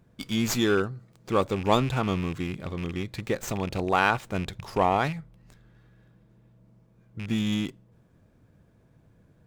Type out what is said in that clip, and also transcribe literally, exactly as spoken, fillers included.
easier throughout the runtime of a movie of a movie to get someone to laugh than to cry. The